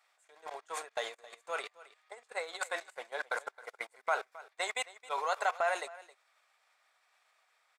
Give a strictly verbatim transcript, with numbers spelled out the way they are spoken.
de muchos detalles de la historia, entre ellos el diseño del personaje principal. David logró atrapar al lector